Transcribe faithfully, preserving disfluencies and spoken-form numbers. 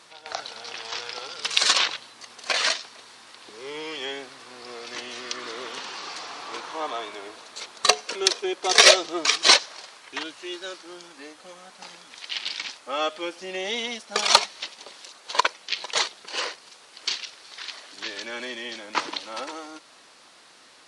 travail ne me fait pas peur. Je suis un peu décorateur, un peu sinistre.